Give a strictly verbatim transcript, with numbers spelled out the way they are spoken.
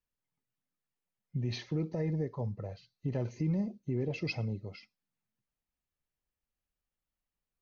Disfruta ir de compras, ir al cine y ver a sus amigos.